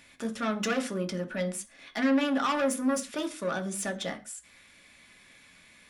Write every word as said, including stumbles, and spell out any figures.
the throne joyfully to the prince, and remained always the most faithful of his subjects.